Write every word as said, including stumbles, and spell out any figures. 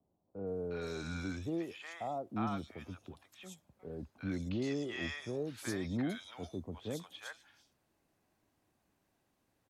euh, l'I V G a une protection euh, qui est liée au fait que nous, Conseil constitutionnel,